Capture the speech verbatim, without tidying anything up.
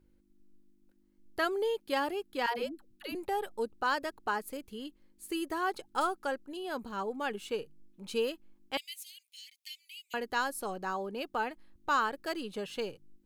તમને ક્યારેક ક્યારેક પ્રિન્ટર ઉત્પાદક પાસેથી સીધા જ અકલ્પનીય ભાવ મળશે જે એમેઝોન પર તમને મળતા સોદાઓને પણ પાર કરી જશે.